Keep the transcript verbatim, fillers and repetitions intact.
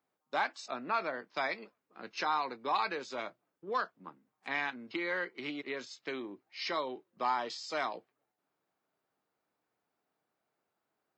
That's another thing. A child of God is a workman. And here he is to show thyself